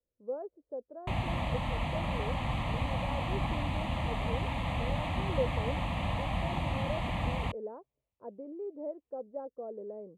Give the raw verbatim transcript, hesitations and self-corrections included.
वर्ष सतराशे एकाहत्तर में महादाजी शिंदे अधीन मराठा लोकनि उत्तर भारत घुरि एला आ दिल्ली धरि कब्जा कऽ लेलनि।